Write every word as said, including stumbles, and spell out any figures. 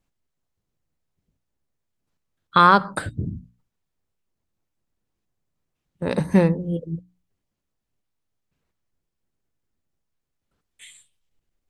आँख। हम्म,